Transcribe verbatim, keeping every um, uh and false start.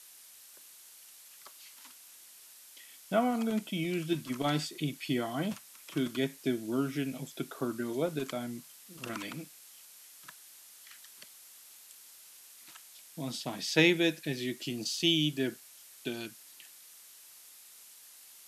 Now I'm going to use the device A P I to get the version of the Cordova that I'm running. Once I save it, as you can see, the, the